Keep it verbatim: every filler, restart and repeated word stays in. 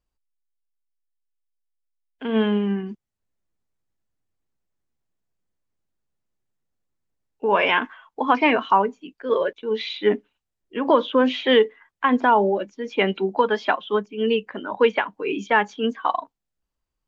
嗯，我呀，我好像有好几个，就是如果说是按照我之前读过的小说经历，可能会想回一下清朝。